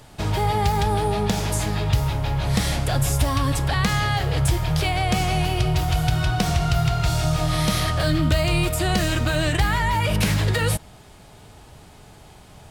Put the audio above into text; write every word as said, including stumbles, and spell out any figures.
Held, dat staat buiten kijf. Een beter bereik.